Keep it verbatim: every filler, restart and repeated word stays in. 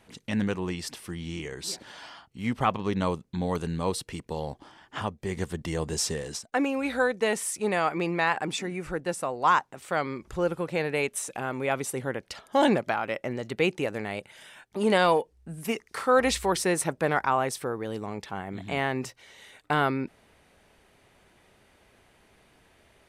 in the Middle East for years. Yeah. You probably know more than most people how big of a deal this is. I mean, we heard this, you know, I mean, Matt, I'm sure you've heard this a lot from political candidates. Um, we obviously heard a ton about it in the debate the other night. You know, the Kurdish forces have been our allies for a really long time. Mm-hmm. And um,